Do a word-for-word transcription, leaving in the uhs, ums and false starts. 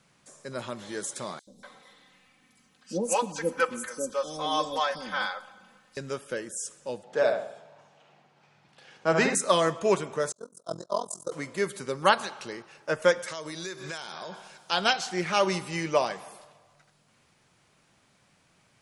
in a hundred years' time? What significance does our life have in the face of death? Now, these are important questions, and the answers that we give to them radically affect how we live now and actually how we view life.